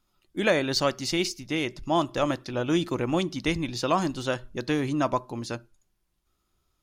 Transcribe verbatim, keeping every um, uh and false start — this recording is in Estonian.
Üleeile saatis Eesti Teed Maanteeametile lõigu remondi tehnilise lahenduse ja töö hinnapakkumise.